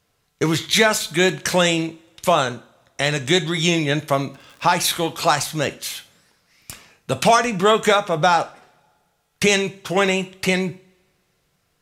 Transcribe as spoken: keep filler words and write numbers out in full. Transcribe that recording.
It was just good, clean fun and a good reunion from high school classmates. The party broke up about ten twenty, ten